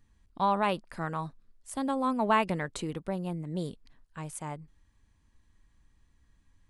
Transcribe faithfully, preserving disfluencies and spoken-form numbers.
All right, Colonel. Send along a wagon or two to bring in the meat, I said.